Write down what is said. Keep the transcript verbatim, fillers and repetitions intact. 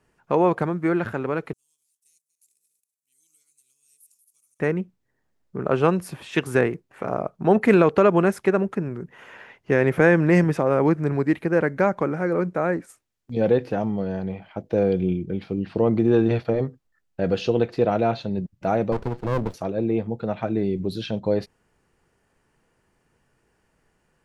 هو كمان بيقول لك خلي بالك التاني من الاجانس في الشيخ زايد، فممكن لو طلبوا ناس كده ممكن يعني فاهم نهمس على ودن المدير كده يرجعك ولا حاجه لو انت عايز. يا ريت يا عم، يعني حتى ال- الف- الفروع الجديدة دي فاهم، هيبقى الشغل كتير عليه عشان الدعاية بقى وكده في الأول، بس على الأقل إيه ممكن ألحق لي بوزيشن كويس.